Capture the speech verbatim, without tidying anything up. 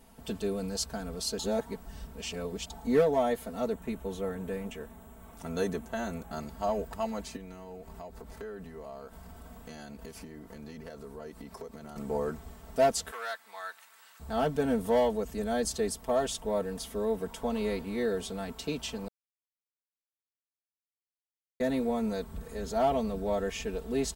to do in this kind of a situation to show your life and other people's are in danger. And they depend on how, how much you know, how prepared you are, and if you indeed have the right equipment on board. That's correct, Mark. Now, I've been involved with the United States Par Squadrons for over twenty-eight years, and I teach in the anyone that is out on the water should at least